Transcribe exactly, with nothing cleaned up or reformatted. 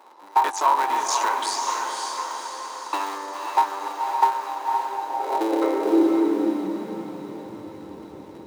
It's already in strips.